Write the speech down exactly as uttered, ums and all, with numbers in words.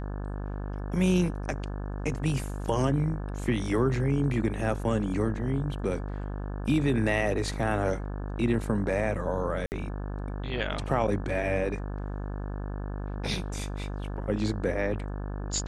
I mean, I, it'd be fun for your dreams. You can have fun in your dreams, but even that is kind of either from bad or alright. Yeah. It's probably bad. It's probably just bad.